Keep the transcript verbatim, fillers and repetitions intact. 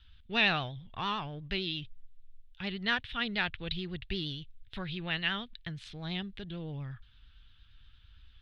Well, I'll be—" I did not find out what he would be, for he went out and slammed the door.